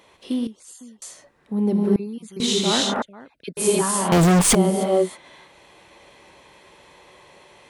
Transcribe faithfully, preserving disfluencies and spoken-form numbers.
peace. When the breeze is sharp, it sighs and says,